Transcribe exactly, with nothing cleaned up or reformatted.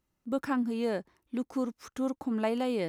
बोखांहैयो, लुखुर फुथुर खमलायलायो।